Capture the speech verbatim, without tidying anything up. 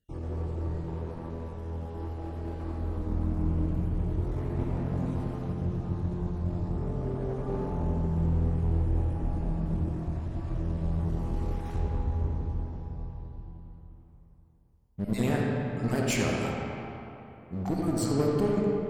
Дня начала. Город Золотой